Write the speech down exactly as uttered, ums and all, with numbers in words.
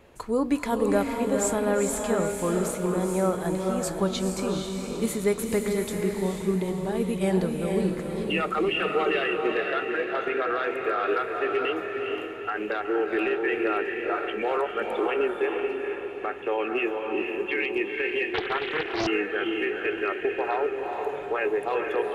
Will be coming up with a salary scale for Luis Emmanuel and his coaching team. This is expected to be concluded by the end of the week. Yeah, Commissioner Bwalia is in the country, having arrived uh, last evening, and uh, he will be leaving uh, uh, tomorrow, that's Wednesday. But on his, during his stay here in the country, he is uh, visited uh, Kufa House, where the house